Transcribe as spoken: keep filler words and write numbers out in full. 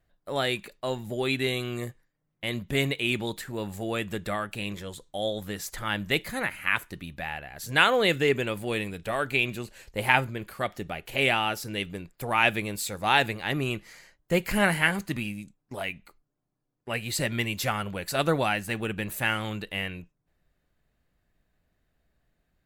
like, avoiding and been able to avoid the Dark Angels all this time, they kind of have to be badass. Not only have they been avoiding the Dark Angels, they haven't been corrupted by chaos, and they've been thriving and surviving. I mean, they kind of have to be, like, like you said, mini John Wicks. Otherwise, they would have been found and